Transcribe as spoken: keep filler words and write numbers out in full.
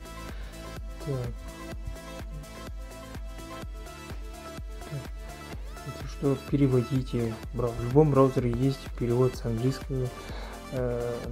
Так. Это что переводите. В любом браузере есть перевод с английского